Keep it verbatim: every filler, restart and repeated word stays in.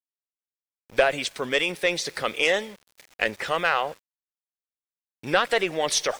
that he's permitting things to come in and come out. Not that he wants to